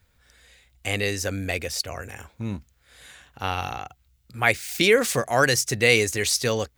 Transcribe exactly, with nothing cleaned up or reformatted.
and is a megastar now. Hmm. Uh, my fear for artists today is there's still a